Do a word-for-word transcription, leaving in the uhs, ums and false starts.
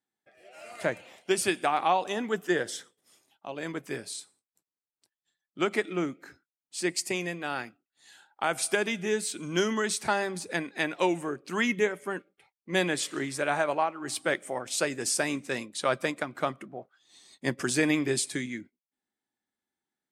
Okay, this is, I'll end with this. I'll end with this. Look at Luke sixteen and nine. I've studied this numerous times and, and over three different ministries that I have a lot of respect for say the same thing. So I think I'm comfortable in presenting this to you.